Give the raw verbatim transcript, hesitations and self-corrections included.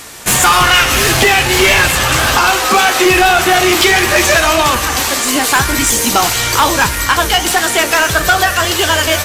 Seorang dan yes, Al-Badira dari Geng Sexy Allah. Tersisa satu di sisi bawah. Aura, akankah bisa nge-save karakter Zelda kali ini dengan